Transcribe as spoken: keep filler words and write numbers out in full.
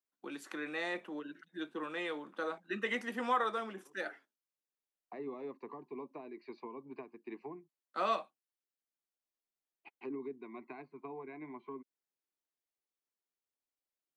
والسكرينات والالكترونيه والبتاع ده اللي انت جيت لي فيه مره ده يوم الافتتاح. ايوه ايوه افتكرت اللي هو بتاع الاكسسوارات بتاعت التليفون. اه حلو جدا. ما انت عايز تطور يعني المشروع